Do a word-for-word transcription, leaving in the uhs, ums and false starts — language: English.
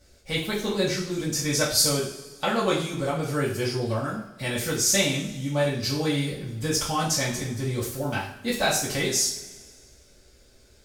Hey, quick little interlude in today's episode. I don't know about you, but I'm a very visual learner, and if you're the same, you might enjoy this content in video format. If that's the case,